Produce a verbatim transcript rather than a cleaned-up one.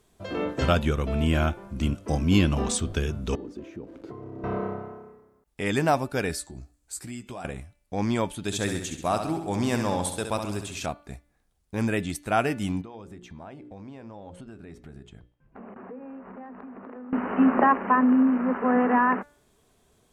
Radio România din o mie nouă sute douăzeci și opt. Elena Văcărescu, scriitoare, o mie opt sute șaizeci și patru - o mie nouă sute patruzeci și șapte. Înregistrare din douăzeci mai o mie nouă sute treisprezece.